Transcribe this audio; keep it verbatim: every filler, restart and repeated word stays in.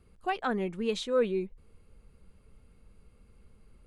Quite honored, we assure you.